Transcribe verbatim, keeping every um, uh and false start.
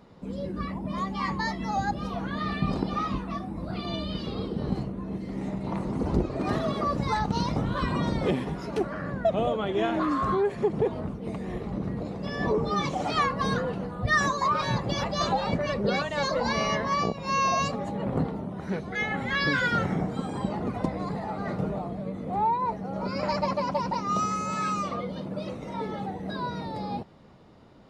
Oh my gosh. Grown up in there.